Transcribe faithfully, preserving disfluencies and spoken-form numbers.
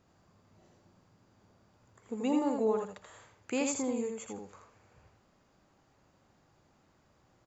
любимый город песня ютуб